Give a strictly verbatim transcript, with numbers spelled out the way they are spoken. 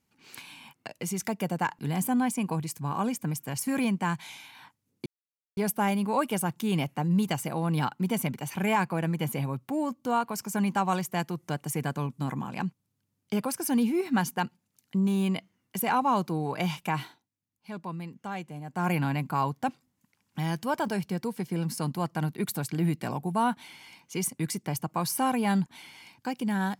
Siis kaikkea tätä yleensä naisiin kohdistuvaa alistamista ja syrjintää, josta ei niin kuin oikein saa kiinni, että mitä se on ja miten siihen pitäisi reagoida, miten siihen voi puuttua, koska se on niin tavallista ja tuttua, että siitä on tullut normaalia. Ja koska se on niin hyhmästä, niin se avautuu ehkä helpommin taiteen ja tarinoiden kautta. Tuotantoyhtiö Tuffi Films on tuottanut yksitoista lyhytelokuvaa, siis yksittäistapaussarjan. Kaikki nämä